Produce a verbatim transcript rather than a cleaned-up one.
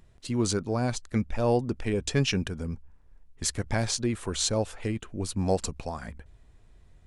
he was at last compelled to pay attention to them, his capacity for self-hate was multiplied.